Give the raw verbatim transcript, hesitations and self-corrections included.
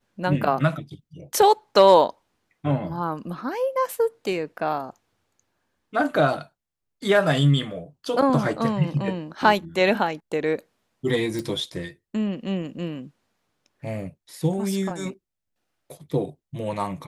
なうん、んか、なんかちょっちょっと、と、うん。まあ、マイナスっていうか、なんか嫌な意味もちょっとうんう入ってないんでんうん、っていう入ってる入ってる。フレーズとして、うんうんうん。うん、そう確かに。いうこともなんか